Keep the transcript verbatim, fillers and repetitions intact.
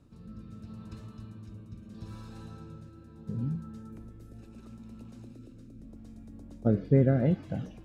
¿Cuál será esta?